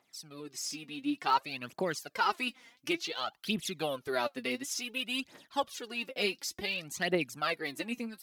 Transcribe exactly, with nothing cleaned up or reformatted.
smooth C B D coffee. And of course, the coffee gets you up, keeps you going throughout the day. The C B D helps relieve aches, pains, headaches, migraines, anything that's